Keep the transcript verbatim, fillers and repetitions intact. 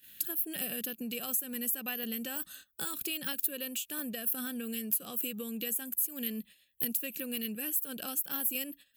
Treffen erörterten die Außenminister beider Länder auch den aktuellen Stand der Verhandlungen zur Aufhebung der Sanktionen, Entwicklungen in West- und Ostasien